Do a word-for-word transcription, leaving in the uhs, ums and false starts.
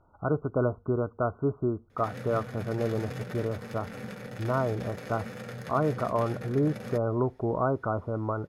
Aristoteles kirjoittaa fysiikka-teoksensa neljännessä kirjassa näin, että aika on liikkeen luku aikaisemman